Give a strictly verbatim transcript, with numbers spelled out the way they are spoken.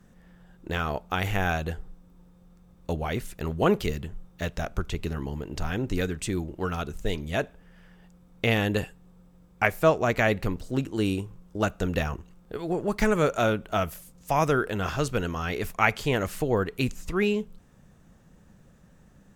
Now, I had a wife and one kid at that particular moment in time. The other two were not a thing yet. And I felt like I had completely let them down. What, what kind of a, a, a father and a husband am I if I can't afford a three